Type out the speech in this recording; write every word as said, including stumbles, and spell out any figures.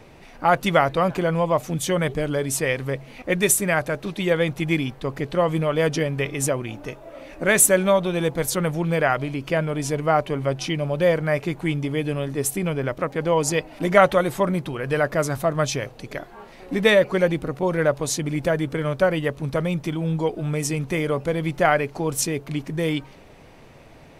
Ha attivato anche la nuova funzione per le riserve, è destinata a tutti gli aventi diritto che trovino le agende esaurite. Resta il nodo delle persone vulnerabili che hanno riservato il vaccino Moderna e che quindi vedono il destino della propria dose legato alle forniture della casa farmaceutica. L'idea è quella di proporre la possibilità di prenotare gli appuntamenti lungo un mese intero per evitare corse e click day